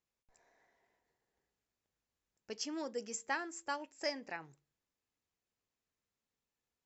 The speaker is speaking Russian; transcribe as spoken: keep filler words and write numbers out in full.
почему дагестан стал центром